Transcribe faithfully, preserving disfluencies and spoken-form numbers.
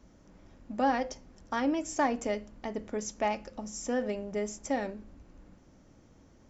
But I'm excited at the prospect of serving this term.